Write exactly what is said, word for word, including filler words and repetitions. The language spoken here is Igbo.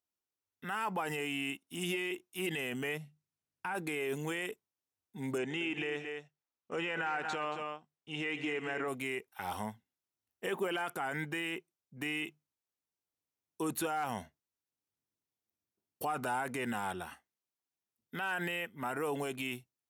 n'agbanyeghị ihe ị na-eme, a ga-enwe mgbe niile onye na-achọ ihe ga-emerụ gị ahụ. Ekwela ka ndị dị otu ahụ kwadaa gị n'ala. Naanị mara onwe gị